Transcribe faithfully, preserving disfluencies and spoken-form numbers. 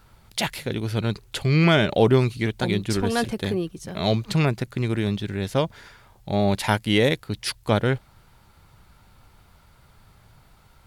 쫙 해가지고서는 정말 어려운 기계로 딱 연주를 했을 때 테크닉이죠. 어, 엄청난 테크닉으로 연주를 해서 어, 자기의 그 주가를